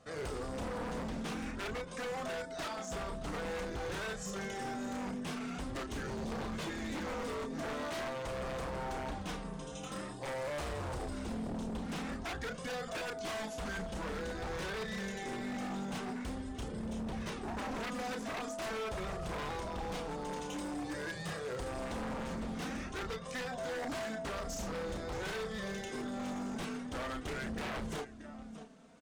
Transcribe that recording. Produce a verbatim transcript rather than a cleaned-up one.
and I count it as a blessing that you are here now. Oh, I can tell that you've been praying. My life has turned around, yeah, yeah. And I can't go without saying that I thank God for